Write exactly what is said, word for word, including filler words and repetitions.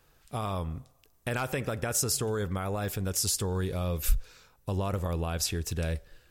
Um, and I think like that's the story of my life, and that's the story of a lot of our lives here today.